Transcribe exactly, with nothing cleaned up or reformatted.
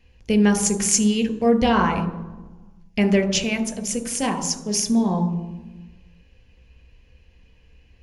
They must succeed or die, and their chance of success was small.